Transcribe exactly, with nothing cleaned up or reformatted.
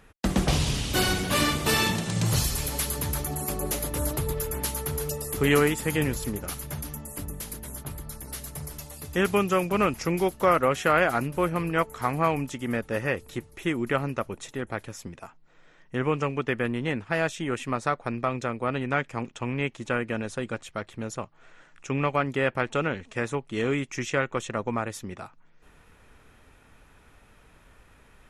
브이오에이 세계뉴스입니다. 일본 정부는 중국과 러시아의 안보협력 강화 움직임에 대해 깊이 우려한다고 칠 일 밝혔습니다. 일본 정부 대변인인 하야시 요시마사 관방장관은 이날 경, 정례 기자회견에서 이같이 밝히면서 중러 관계의 발전을 계속 예의 주시할 것이라고 말했습니다.